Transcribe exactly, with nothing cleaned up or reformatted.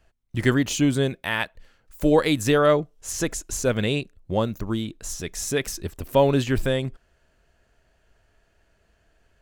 You can reach Susan at four eight zero, six seven eight, one three six six if the phone is your thing.